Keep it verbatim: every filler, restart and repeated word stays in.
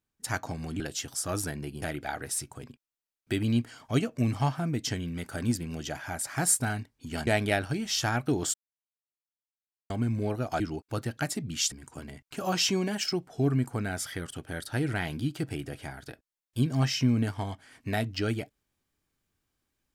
تکاملی لاچیق‌سا زندگی بررسی کنیم. ببینیم آیا اونها هم به چنین مکانیزمی مجهز هستن یا نه. جنگل‌های شرق استرالیا نام مرغ آلی رو با دقت بیشتر میکنه که آشیونش رو پر میکنه از خرت و پرت‌های رنگی که پیدا کرده. این آشیونه ها نه جای